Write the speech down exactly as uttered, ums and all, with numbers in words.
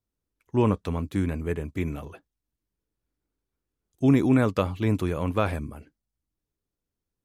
luonnottoman tyynen veden pinnalle. Uni unelta lintuja on vähemmän.